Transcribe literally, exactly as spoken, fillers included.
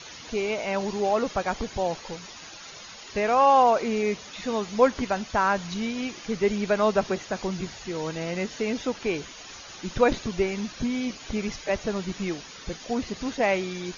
che è un ruolo pagato poco, però eh, ci sono molti vantaggi che derivano da questa condizione, nel senso che i tuoi studenti ti rispettano di più, per cui se tu sei